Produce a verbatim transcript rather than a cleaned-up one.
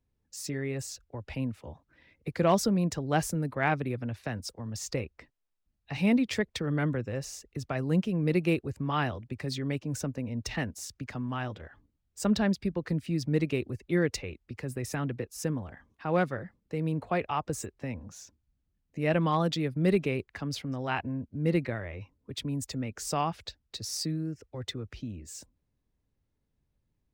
serious, or painful. It could also mean to lessen the gravity of an offense or mistake. A handy trick to remember this is by linking mitigate with mild because you're making something intense become milder. Sometimes people confuse mitigate with irritate because they sound a bit similar. However, they mean quite opposite things. The etymology of mitigate comes from the Latin mitigare, which means to make soft, to soothe, or to appease.